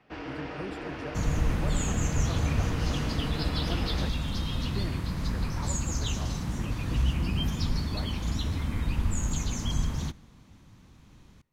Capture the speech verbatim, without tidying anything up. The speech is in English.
You can post or just what just one click. Then your powerful technology right.